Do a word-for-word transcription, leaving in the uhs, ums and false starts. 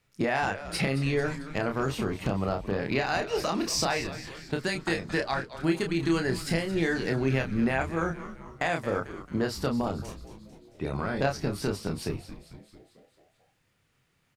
Yeah, ten year anniversary coming up there. Yeah, I just, I'm excited to think that, that our, we could be doing this ten years and we have never, ever missed a month. Damn right. That's consistency.